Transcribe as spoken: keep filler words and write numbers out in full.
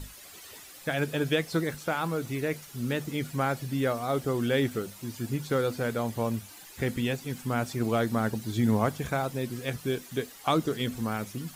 Ja, en het, en het werkt dus ook echt samen direct met de informatie die jouw auto levert. Dus het is niet zo dat zij dan van G P S-informatie gebruik maken om te zien hoe hard je gaat. Nee, het is echt de, de auto-informatie.